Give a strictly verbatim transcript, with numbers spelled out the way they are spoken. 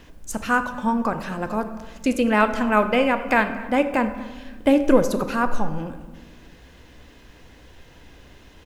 สภาพของห้องก่อนค่ะแล้วก็จริงๆแล้วทางเราได้รับการได้การได้ตรวจสุขภาพของ